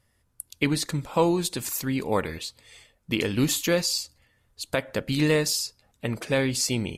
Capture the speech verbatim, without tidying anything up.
It was composed of three orders: the Illustres, Spectabiles, and Clarissimi.